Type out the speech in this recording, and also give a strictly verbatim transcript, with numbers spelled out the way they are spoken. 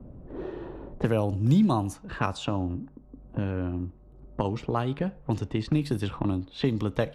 Terwijl niemand gaat zo'n uh, post liken, want het is niks. Het is gewoon een simpele tekst